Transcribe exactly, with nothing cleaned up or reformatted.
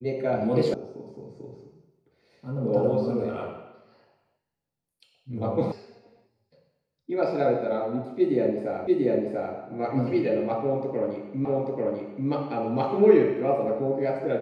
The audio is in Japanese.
でかモデル。そうそうそうそう。あんなもんただ面白いから。今調べたら、ウィキペディアにさ、ウィキペディアにさ、ま、ウィキペディアの幕のところに、幕のところに、ま、あの幕模様ってわざわざ広告が作られて